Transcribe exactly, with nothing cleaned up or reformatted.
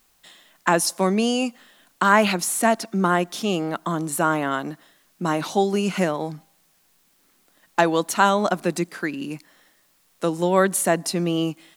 As for me, I have set my king on Zion, my holy hill. I will tell of the decree. The Lord said to me,